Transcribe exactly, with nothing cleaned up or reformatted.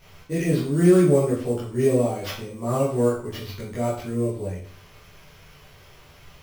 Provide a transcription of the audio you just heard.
It is really wonderful to realize the amount of work which has been got through of late.